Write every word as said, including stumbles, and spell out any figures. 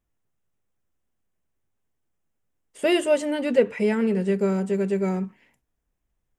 所以说现在就得培养你的这个这个这个